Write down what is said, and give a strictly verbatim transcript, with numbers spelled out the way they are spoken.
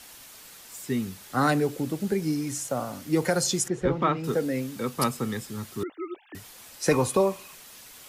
Sim. Ai, meu cu, tô com preguiça. E eu quero assistir Esqueceram eu de faço, Mim também. Eu faço a minha assinatura. Você gostou?